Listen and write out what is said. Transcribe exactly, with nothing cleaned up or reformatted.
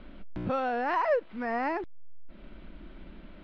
Pull out, man!